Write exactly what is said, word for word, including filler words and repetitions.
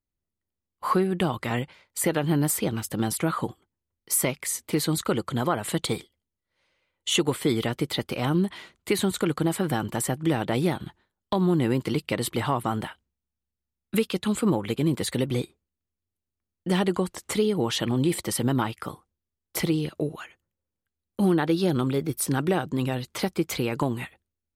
Sju dagar sedan hennes senaste menstruation. Sex tills hon skulle kunna vara fertil. tjugofyra till trettioen tills hon skulle kunna förvänta sig att blöda igen, om hon nu inte lyckades bli havande. Vilket hon förmodligen inte skulle bli. Det hade gått tre år sedan hon gifte sig med Michael. Tre år. Och hon hade genomlidit sina blödningar trettiotre gånger.